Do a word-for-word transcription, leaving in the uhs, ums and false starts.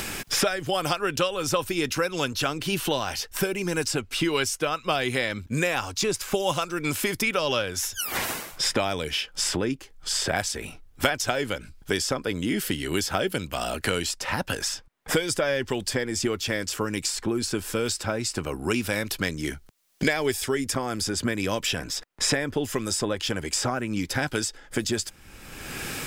Save one hundred dollars off the Adrenaline Junkie flight. thirty minutes of pure stunt mayhem. Now just four hundred fifty dollars. Stylish, sleek, sassy. That's Haven. There's something new for you as Haven Bar goes tapas. Thursday, April tenth is your chance for an exclusive first taste of a revamped menu. Now with three times as many options. Sample from the selection of exciting new tapas for just